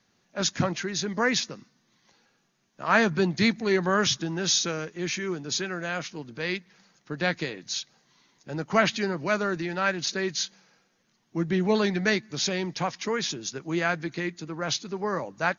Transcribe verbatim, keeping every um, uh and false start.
as countries embrace them. Now, I have been deeply immersed in this uh, issue, in this international debate, for decades. And the question of whether the United States would be willing to make the same tough choices that we advocate to the rest of the world, that